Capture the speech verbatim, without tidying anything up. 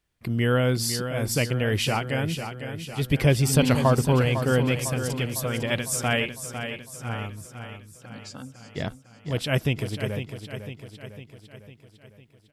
Mura's uh, secondary shotgun, shotgun, just because he's such a hardcore ranker, it makes sense to give him something to edit sight. Um, makes sense. Yeah, which I think is a good idea.